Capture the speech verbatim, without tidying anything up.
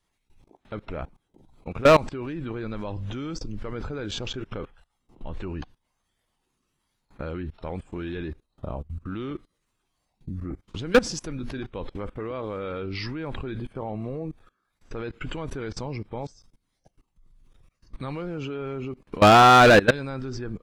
Hop là. Donc là, en théorie, il devrait y en avoir deux, ça nous permettrait d'aller chercher le coffre. En théorie. Ah oui, par contre, faut y aller. Alors, bleu, bleu. J'aime bien le système de téléporte, il va falloir euh, jouer entre les différents mondes. Ça va être plutôt intéressant, je pense. Non, moi, je... je... Voilà, et là, il y en a un deuxième.